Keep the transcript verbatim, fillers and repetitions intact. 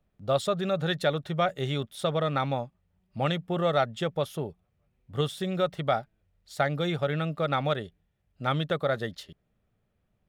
ଦଶ ଦିନ ଧରି ଚାଲୁଥିବା ଏହି ଉତ୍ସବର ନାମ ମଣିପୁରର ରାଜ୍ୟ ପଶୁ ଭ୍ରୂଶିଙ୍ଗ ଥିବା ସାଙ୍ଗଇ ହରିଣଙ୍କ ନାମରେ ନାମିତ କରାଯାଇଛି ।